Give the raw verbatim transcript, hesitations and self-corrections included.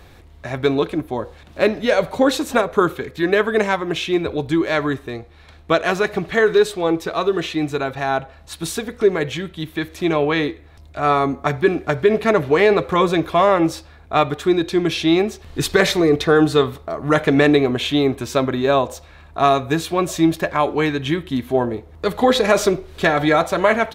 have been looking for. And yeah, of course it's not perfect. You're never gonna have a machine that will do everything. But as I compare this one to other machines that I've had, specifically my Juki fifteen oh eight, um, I've been I've been kind of weighing the pros and cons uh, between the two machines, especially in terms of uh, recommending a machine to somebody else. Uh, this one seems to outweigh the Juki for me. Of course, it has some caveats. I might have to